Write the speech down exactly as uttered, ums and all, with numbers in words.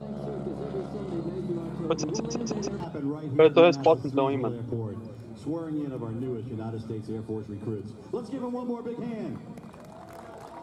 Eu tô resposta então, hein, mano. Swearing in of our newest United States Air Force recruits. Let's give them one more big hand.